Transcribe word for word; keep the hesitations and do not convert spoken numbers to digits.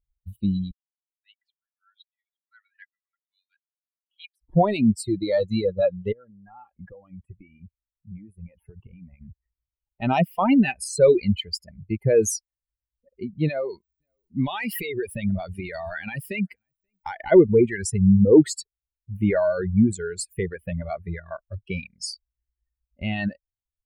the keeps pointing to the idea that they're not going to be using it for gaming. And I find that so interesting because, you know, my favorite thing about V R, and I think I, I would wager to say most V R users' favorite thing about V R are games. And